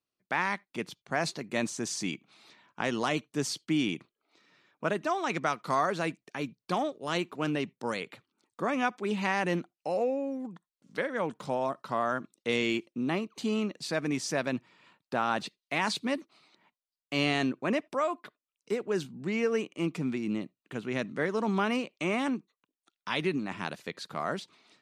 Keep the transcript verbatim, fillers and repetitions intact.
back gets pressed against the seat. I like the speed. What I don't like about cars, I, I don't like when they break. Growing up, we had an old, very old car, car a nineteen seventy-seven Dodge Asmod. And when it broke, it was really inconvenient because we had very little money and I didn't know how to fix cars.